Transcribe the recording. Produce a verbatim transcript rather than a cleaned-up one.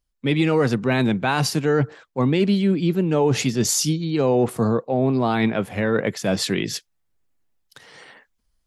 Maybe you know her as a brand ambassador, or maybe you even know she's a C E O for her own line of hair accessories.